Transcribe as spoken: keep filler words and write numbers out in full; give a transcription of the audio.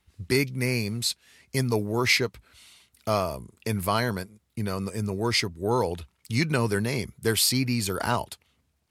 big names in the worship um, environment, you know, in the, in the worship world, you'd know their name. Their C Ds are out.